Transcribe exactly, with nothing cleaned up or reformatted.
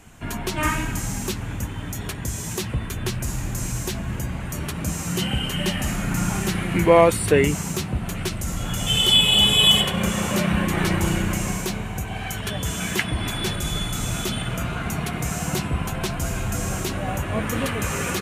बहुत सही।